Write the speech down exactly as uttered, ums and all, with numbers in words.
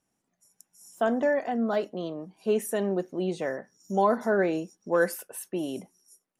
Thunder and lightning hasten with leisure, more hurry, worse speed.